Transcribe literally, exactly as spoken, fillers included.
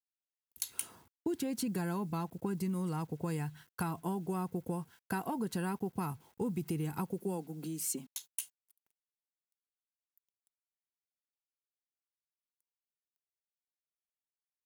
Uchechi gara ọba akwụkwọ dị n'ụlọ akwụkwọ ya ka ọ gụọ akwụkwọ. Ka ọ gụchara akwụkwọ a, o bitere akwụkwọ ọgụgụ isi.